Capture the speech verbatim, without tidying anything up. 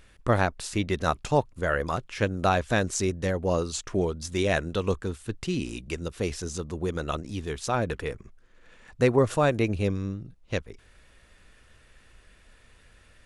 Perhaps he did not talk very much, and I fancied there was, towards the end, a look of fatigue in the faces of the women on either side of him. They were finding him heavy.